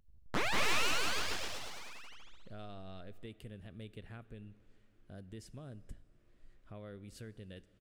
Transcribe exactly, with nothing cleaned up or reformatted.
Uh, if they cannot make it happen uh, this month, how are we certain that